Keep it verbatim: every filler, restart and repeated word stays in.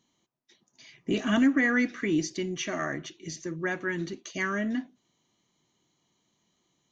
The honorary priest in charge is the Reverend Karen